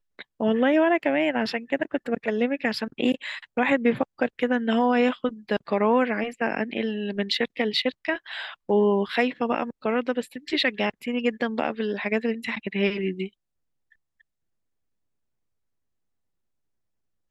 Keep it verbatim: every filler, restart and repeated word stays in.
والله وانا كمان عشان كده كنت بكلمك، عشان ايه الواحد بيفكر كده ان هو ياخد قرار، عايزة انقل من شركة لشركة وخايفة بقى من القرار ده، بس انتي شجعتيني جدا بقى بالحاجات اللي انتي حكيتها لي دي.